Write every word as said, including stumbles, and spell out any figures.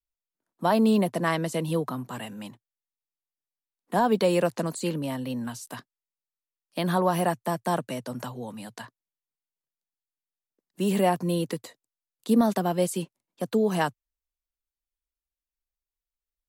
Vain niin, että näemme sen hiukan paremmin. David ei irrottanut silmiään linnasta. En halua herättää tarpeetonta huomiota. Vihreät niityt, kimaltava vesi ja tuuheat